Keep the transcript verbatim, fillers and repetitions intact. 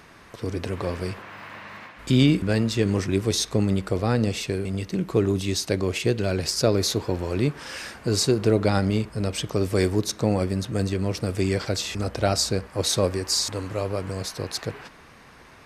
drogowej. I będzie możliwość skomunikowania się nie tylko ludzi z tego osiedla, ale z całej Suchowoli z drogami na przykład wojewódzką, a więc będzie można wyjechać na trasę Osowiec, Dąbrowa Białostocka.